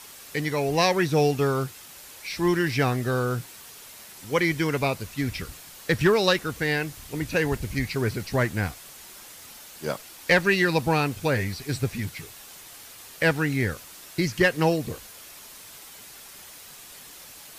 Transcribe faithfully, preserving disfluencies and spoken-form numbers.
and you go, well, Lowry's older, Schroeder's younger. What are you doing about the future? If you're a Laker fan, let me tell you what the future is. It's right now. Yeah. Every year LeBron plays is the future. Every year. He's getting older.